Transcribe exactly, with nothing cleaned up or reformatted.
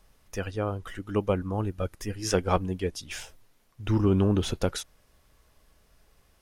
La Bacteria inclut globalement les bactéries à Gram négatif, d'où le nom de ce taxon.